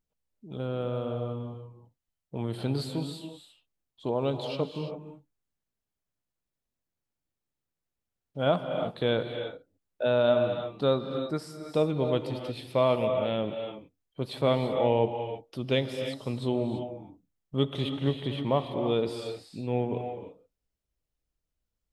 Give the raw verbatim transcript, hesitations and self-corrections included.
Äh, und wie findest du es, so online zu shoppen? Ja, okay. Ähm, da, das, darüber wollte ich dich fragen. Ähm, ich wollte dich fragen, ob du denkst, dass Konsum wirklich glücklich macht oder es nur